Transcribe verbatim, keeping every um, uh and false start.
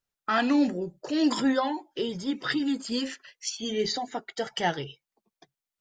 Un nombre congruent est dit primitif s'il est sans facteur carré.